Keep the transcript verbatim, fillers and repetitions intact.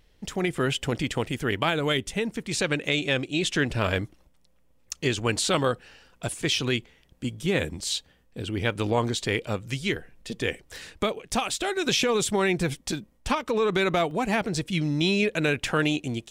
twenty-first, twenty twenty-three. By the way, ten fifty-seven a m Eastern Time is when summer officially begins, as we have the longest day of the year today. But ta- started the show this morning to, to talk a little bit about what happens if you need an attorney and you